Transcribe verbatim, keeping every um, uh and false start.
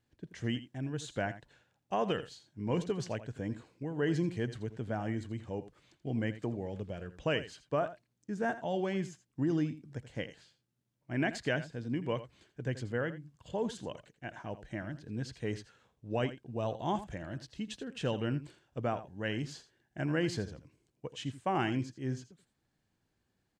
to treat and respect others. Most of us like to think we're raising kids with the values we hope will make the world a better place. But is that always really the case? My next guest has a new book that takes a very close look at how parents, in this case, white, well-off parents, teach their children about race and racism. What she finds is